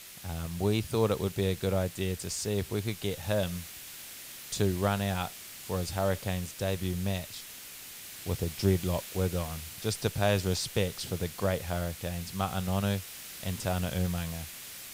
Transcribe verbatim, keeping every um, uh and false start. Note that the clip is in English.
um, we thought it would be a good idea to see if we could get him to run out for his Hurricanes debut match with a dreadlock wig on, just to pay his respects for the great Hurricanes, Ma'anonu and Tāna Umaga.